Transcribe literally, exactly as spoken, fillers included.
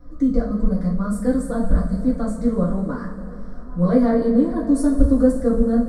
tidak menggunakan masker saat beraktivitas di luar rumah. Mulai hari ini, ratusan petugas gabungan